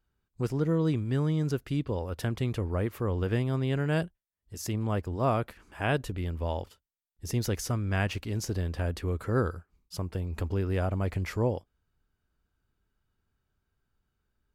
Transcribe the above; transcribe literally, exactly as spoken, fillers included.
With literally millions of people attempting to write for a living on the internet, it seemed like luck had to be involved. It seems like some magic incident had to occur, something completely out of my control.